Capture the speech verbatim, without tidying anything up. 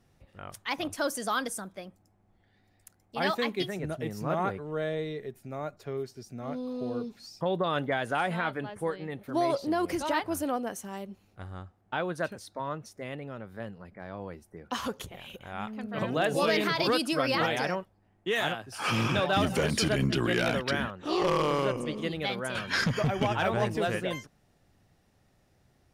No. I think no. Toast is onto something. You know, I think I it's, think it's, not, it's not Ray, it's not Toast, it's not mm. Corpse. Hold on, guys. I have important Leslie. information. Well, no, because Jack wasn't on that side. Uh-huh. I was at the spawn standing on a vent like I always do. Okay. Uh, well, well, then how did you do reactor? I don't... Yeah. I don't, no, that was, this was at the beginning reactor. of the round. This was at the beginning of the round. So I, walked, I don't I think Leslie and...